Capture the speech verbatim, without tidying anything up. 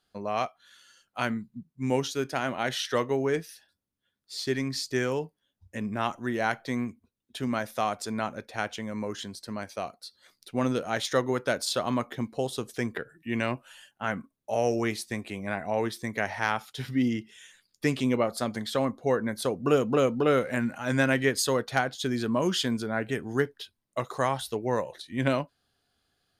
a lot. I'm most of the time I struggle with sitting still and not reacting to my thoughts and not attaching emotions to my thoughts. It's one of the, I struggle with that. So I'm a compulsive thinker, you know, I'm always thinking, and I always think I have to be thinking about something so important and so blah, blah, blah. And, and then I get so attached to these emotions and I get ripped across the world, you know?